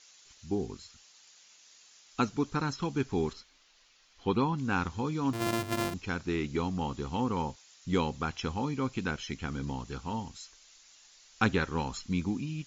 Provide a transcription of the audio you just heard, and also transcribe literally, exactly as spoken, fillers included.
بز. از بت پرست‌ها بپرس خدا نرهای آن کرده یا ماده ها را یا بچه هایی را که در شکم ماده هاست؟ اگر راست میگویید